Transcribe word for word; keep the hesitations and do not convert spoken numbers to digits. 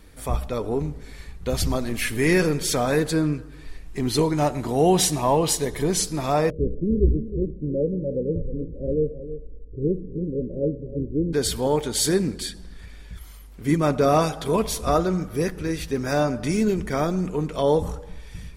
Fach darum, dass man in schweren Zeiten im sogenannten großen Haus der Christenheit, wo viele sich Christen nennen, aber längst nicht alle Christen im eigentlichen Sinn des Wortes sind, wie man da trotz allem wirklich dem Herrn dienen kann und auch